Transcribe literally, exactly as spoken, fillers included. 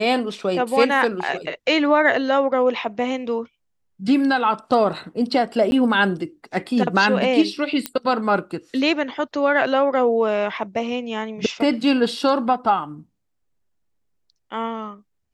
وشوية طب وانا فلفل وشوية. ايه الورق اللورا والحبهان دول؟ دي من العطار، انت هتلاقيهم عندك اكيد. طب ما سؤال، عندكيش روحي السوبر ماركت. ليه بنحط ورق لورا وحبهان؟ يعني مش فاهمة. بتدي للشوربة طعم. اه.